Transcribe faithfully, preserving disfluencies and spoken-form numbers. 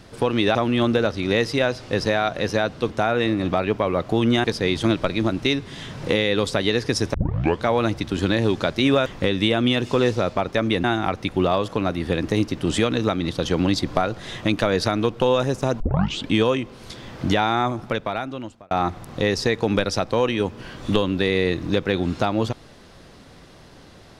Formidable unión de las iglesias, ese, ese acto tal en el barrio Pablo Acuña que se hizo en el parque infantil, eh, los talleres que se están llevando a cabo en las instituciones educativas, el día miércoles la parte ambiental, articulados con las diferentes instituciones, la administración municipal, encabezando todas estas actividades y hoy ya preparándonos para ese conversatorio donde le preguntamos a